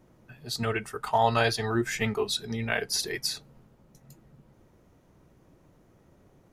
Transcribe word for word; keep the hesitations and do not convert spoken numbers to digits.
is noted for colonizing roof shingles in the United States.